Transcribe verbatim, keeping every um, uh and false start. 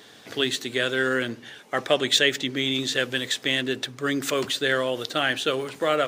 Police together, and our public safety meetings have been expanded to bring folks there all the time. So it was brought up